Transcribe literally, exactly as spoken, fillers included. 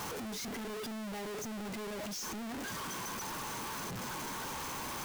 musikarekin baretzen dutela piztina.